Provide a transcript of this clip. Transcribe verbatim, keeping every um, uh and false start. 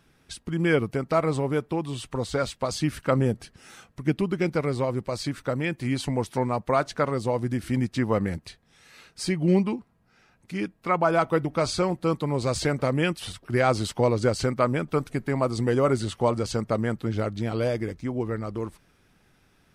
Primeiro, tentar resolver todos os processos pacificamente, porque tudo que a gente resolve pacificamente, e isso mostrou na prática, resolve definitivamente. Segundo, que trabalhar com a educação, tanto nos assentamentos, criar as escolas de assentamento, tanto que tem uma das melhores escolas de assentamento em Jardim Alegre, aqui o governador